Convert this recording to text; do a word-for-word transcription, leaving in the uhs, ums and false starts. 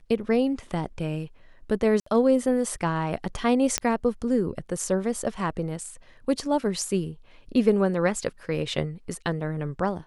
It rained that day, but there's always in the sky a tiny scrap of blue at the service of happiness, which lovers see, even when the rest of creation is under an umbrella.